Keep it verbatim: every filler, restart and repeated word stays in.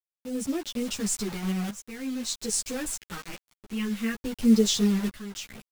He was much interested in and was very much distressed by the unhappy condition of the country.